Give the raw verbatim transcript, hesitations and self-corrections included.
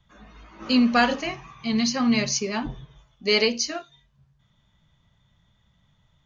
Imparte en esa universidad Derecho